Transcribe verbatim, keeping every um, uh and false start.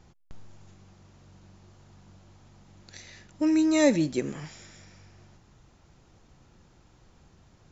у меня видимо